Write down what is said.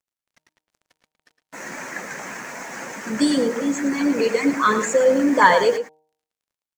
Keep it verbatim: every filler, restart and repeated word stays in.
The Englishman didn't answer him directly.